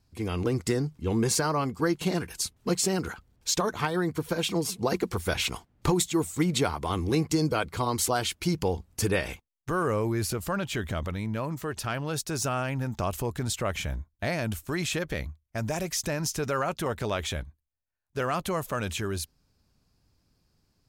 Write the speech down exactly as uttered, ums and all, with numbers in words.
On LinkedIn, you'll miss out on great candidates like Sandra. Start hiring professionals like a professional. Post your free job on linkedin dot com slash people today. Burrow is a furniture company known for timeless design and thoughtful construction and free shipping, and that extends to their outdoor collection. Their outdoor furniture is